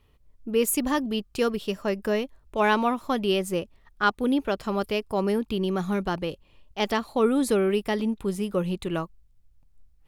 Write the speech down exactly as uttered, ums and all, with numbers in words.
বেছিভাগ বিত্তীয় বিশেষজ্ঞই পৰামৰ্শ দিয়ে যে আপুনি প্ৰথমতে কমেও তিনি মাহৰ বাবে এটা সৰু জৰুৰীকালীন পুঁজি গঢ়ি তোলক।